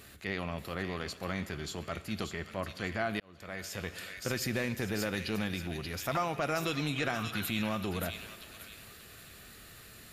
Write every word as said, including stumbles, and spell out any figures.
che è un autorevole esponente del suo partito che è Forza Italia, oltre a essere presidente della regione Liguria. Stavamo parlando di migranti fino ad ora.